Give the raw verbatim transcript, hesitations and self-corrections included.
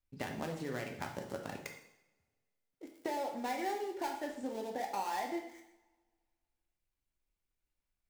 done? What does your writing process look like? So my writing process is a little bit odd.